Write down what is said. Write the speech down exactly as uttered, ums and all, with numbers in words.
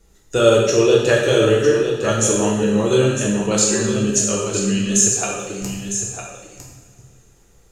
The Choluteca River runs along the northern and western limits of the municipality.